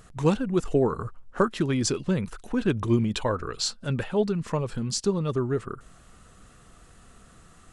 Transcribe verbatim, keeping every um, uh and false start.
Glutted with horror, Hercules at length quitted gloomy Tartarus, and beheld in front of him still another river.